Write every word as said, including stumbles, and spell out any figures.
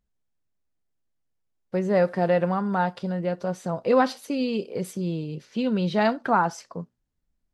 Pois é, o cara era uma máquina de atuação. Eu acho esse, esse filme já é um clássico.